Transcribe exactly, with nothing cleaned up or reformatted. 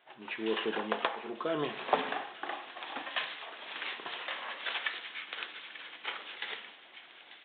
Ничего особо нет под руками.